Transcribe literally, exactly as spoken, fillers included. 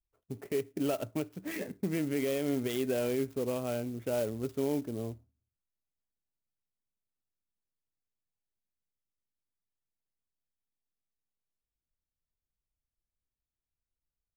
اوكي لا بس بيبقى جاية من بعيدة اوي بصراحة، يعني مش عارف بس ممكن اه.